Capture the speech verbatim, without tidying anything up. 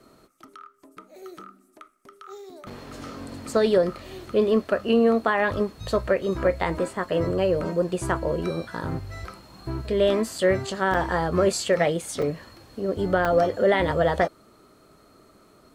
So, yun. Yun, yun yung parang super importante sa akin ngayon. Buntis ako, yung um, cleanser, tsaka uh, moisturizer. Yung iba, wala, wala na, wala tayo.